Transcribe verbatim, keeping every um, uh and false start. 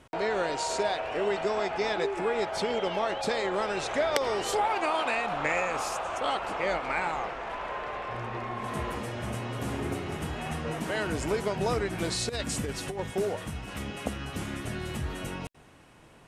Ramirez set. Here we go again at three and two to Marte. Runners go. Swung on and missed. Took him out. Mariners leave him loaded in the sixth. It's four four.